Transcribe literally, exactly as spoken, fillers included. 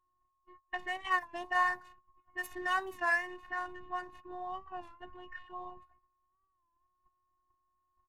And then I relax, the tsunami siren sounded once more on the bleak shore.